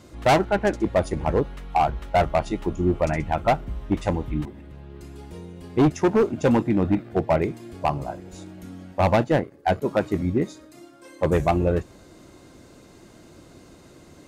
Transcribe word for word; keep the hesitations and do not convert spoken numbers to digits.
চার কাঠার এপাশে ভারত আর তার পাশে কচুরিপানায় ঢাকা ইছামতি নদী। এই ছোট ইছামতি নদীর ওপারে বাংলাদেশ। ভাবা যায় এত কাছে বিদেশ, তবে বাংলাদেশ